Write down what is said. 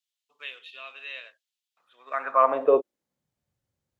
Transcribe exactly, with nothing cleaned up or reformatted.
Beh, si va a vedere. Anche Parlamento